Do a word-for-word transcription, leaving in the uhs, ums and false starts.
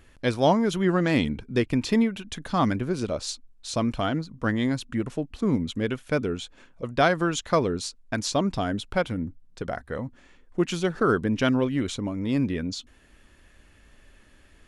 As long as we remained, they continued to come and visit us, sometimes bringing us beautiful plumes made of feathers of divers colors, and sometimes petun tobacco, which is a herb in general use among the Indians.